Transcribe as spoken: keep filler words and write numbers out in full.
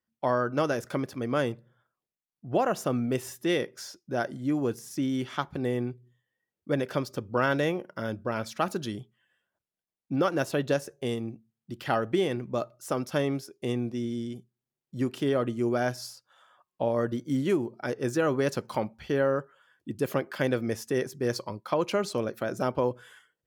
or now that it's coming to my mind, what are some mistakes that you would see happening when it comes to branding and brand strategy? Not necessarily just in the Caribbean, but sometimes in the U K or the U S or the E U. Is there a way to compare the different kind of mistakes based on culture? So like, for example,